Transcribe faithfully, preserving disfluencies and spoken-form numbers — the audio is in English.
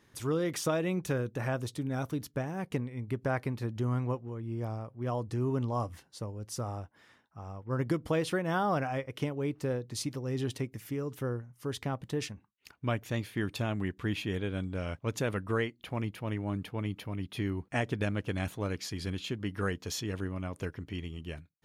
It's really exciting to to have the student athletes back and, and get back into doing what we uh, we all do and love. So it's uh, uh, we're in a good place right now, and I, I can't wait to to see the Lasers take the field for first competition. Mike, thanks for your time. We appreciate it. And uh, let's have a great twenty twenty-one twenty twenty-two academic and athletic season. It should be great to see everyone out there competing again.